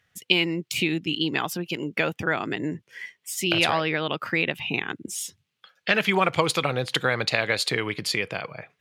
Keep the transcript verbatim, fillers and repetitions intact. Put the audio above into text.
into the email so we can go through them and see That's all right. your little creative hands. And if you want to post it on Instagram and tag us too, we could see it that way.